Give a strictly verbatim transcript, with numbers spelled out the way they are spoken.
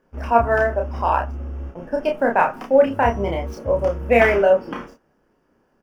cover the pot and cook it for about forty-five minutes over very low heat.